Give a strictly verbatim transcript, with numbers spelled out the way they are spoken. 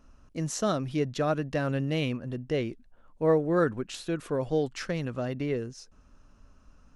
In some he had jotted down a name and a date, or a word which stood for a whole train of ideas.